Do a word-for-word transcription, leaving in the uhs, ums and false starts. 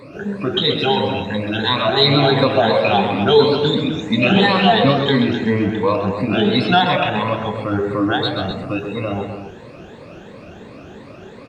Perché avevano capacità, no students, you know, no students doing well. It's not economical for, for restaurants, but you know,